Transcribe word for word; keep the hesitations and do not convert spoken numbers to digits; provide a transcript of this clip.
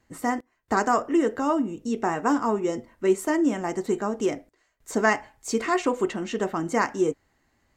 三、达到略高于一百万澳元为三年来的最高点。此外，其他首府城市的房价也